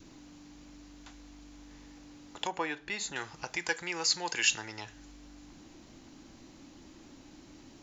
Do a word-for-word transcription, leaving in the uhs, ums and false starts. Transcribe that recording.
Кто поет песню «А ты так мило смотришь на меня»?